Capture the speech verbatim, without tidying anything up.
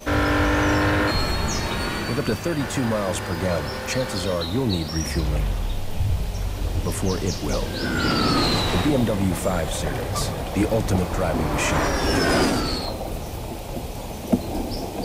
With up to thirty-two miles per gallon, chances are you'll need refueling before it will. The B M W five Series, the ultimate driving machine.